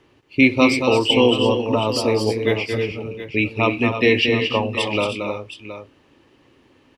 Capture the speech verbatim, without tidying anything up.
He has also worked as a vocational rehabilitation counselor.